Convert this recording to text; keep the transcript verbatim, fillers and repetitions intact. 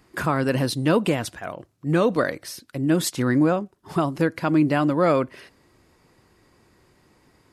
car that has no gas pedal, no brakes, and no steering wheel, well, they're coming down the road.